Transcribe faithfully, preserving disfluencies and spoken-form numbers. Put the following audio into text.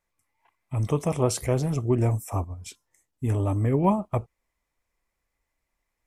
En totes les cases bullen faves, i en la meua...